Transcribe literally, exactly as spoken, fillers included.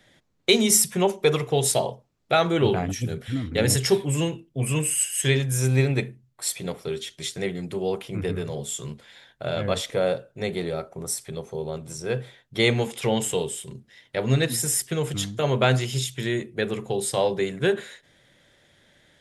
En iyi spin-off Better Call Saul. Ben böyle olduğunu Bence de düşünüyorum. canım, Ya mesela net. çok uzun uzun süreli dizilerin de spin-off'ları çıktı. İşte ne bileyim The Hı Walking Dead'in hı. olsun. Ee, Evet. Başka ne geliyor aklına spin-off olan dizi? Game of Thrones olsun. Ya bunların hepsi spin-off'u Hı. çıktı ama bence hiçbiri Better Call Saul değildi.